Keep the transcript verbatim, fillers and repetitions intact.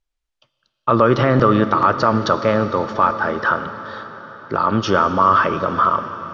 阿女聽到要打針就驚到發蹄騰，攬住阿媽係咁喊。